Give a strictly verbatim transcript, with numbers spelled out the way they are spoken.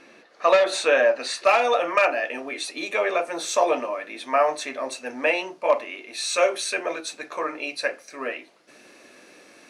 Hello sir, the style and manner in which the Ego eleven solenoid is mounted onto the main body is so similar to the current E TEC three